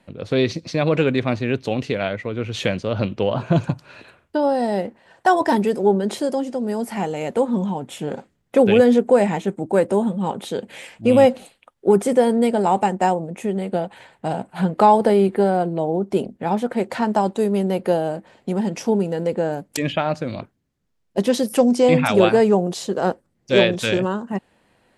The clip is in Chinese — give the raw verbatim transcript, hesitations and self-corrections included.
所以新新加坡这个地方其实总体来说就是选择很多。对，但我感觉我们吃的东西都没有踩雷，都很好吃，就无对，论是贵还是不贵都很好吃。因嗯为我记得那个老板带我们去那个呃很高的一个楼顶，然后是可以看到对面那个你们很出名的那个，金沙对吗？呃，就是中间有一个滨海湾，泳池的，呃泳池对对吗？还？